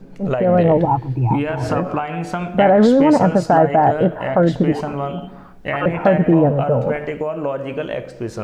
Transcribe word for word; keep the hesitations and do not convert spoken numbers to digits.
like feeling that. A lot with the we are supplying some that I really want to emphasize like that it's hard to be one, any type of arithmetic or logical expression.